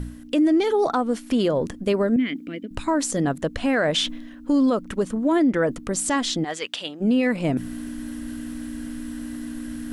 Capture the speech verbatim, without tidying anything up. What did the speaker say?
In the middle of a field, they were met by the parson of the parish, who looked with wonder at the procession as it came near him.